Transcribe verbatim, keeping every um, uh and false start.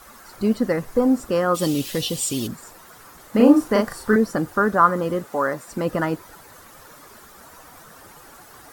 due to their thin scales and nutritious seeds. Maine's thick spruce and fir-dominated forests make an ideal